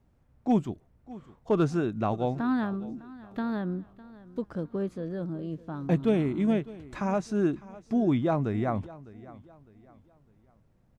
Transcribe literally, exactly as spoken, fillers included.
雇主，或者是劳工？当然，当然不可归责任何一方。哎，对，因为它是不一样的样子。